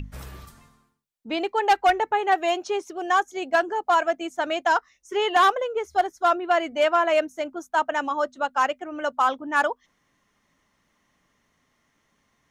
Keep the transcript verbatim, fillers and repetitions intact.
వినుకొండ కొండపైన వేంచేసి ఉన్న శ్రీ గంగా పార్వతి సమేత శ్రీ రామలింగేశ్వర స్వామి వారి దేవాలయం శంకుస్థాపన మహోత్సవ కార్యక్రమంలో పాల్గొన్నారు.